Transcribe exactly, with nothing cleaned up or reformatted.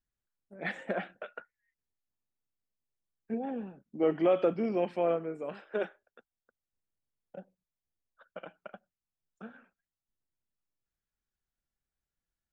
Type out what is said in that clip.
Donc là, t'as deux enfants à la maison.